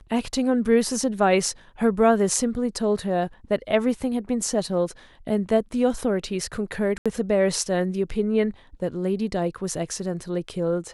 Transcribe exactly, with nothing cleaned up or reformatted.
Acting on Bruce's advice, her brother simply told her that everything had been settled and that the authorities concurred with the barrister in the opinion that Lady Dyke was accidentally killed.